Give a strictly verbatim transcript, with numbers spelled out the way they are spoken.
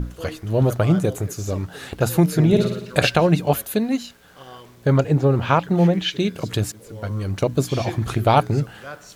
brechen. Wollen wir uns mal hinsetzen zusammen. Das funktioniert erstaunlich oft, finde ich, wenn man in so einem harten Moment steht, ob das bei mir im Job ist oder auch im Privaten.